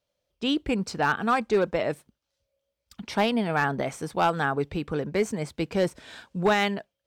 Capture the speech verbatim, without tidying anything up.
deep into that. And I do a bit of training around this as well now with people in business, because when